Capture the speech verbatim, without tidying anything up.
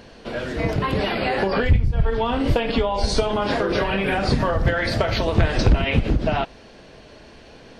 Well, greetings, everyone. Thank you all so much for joining us for a very special event tonight. Uh,